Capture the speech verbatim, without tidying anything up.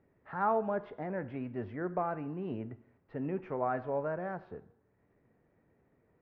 How much energy does your body need to neutralize all that acid?